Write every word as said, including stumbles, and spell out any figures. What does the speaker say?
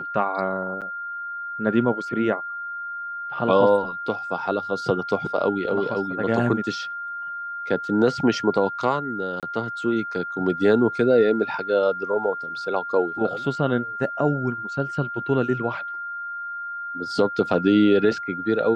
بتاع نديم ابو سريع، حاله خاصه. اه تحفه، حاله خاصه ده تحفه قوي حاله قوي خاصه قوي. ده ما جامد. كنتش كانت الناس مش متوقعه ان طه دسوقي ككوميديان وكده يعمل حاجه دراما وتمثيلها قوي، فاهم؟ وخصوصا ان ده اول مسلسل بطوله ليه لوحده. بالظبط، فدي ريسك كبير قوي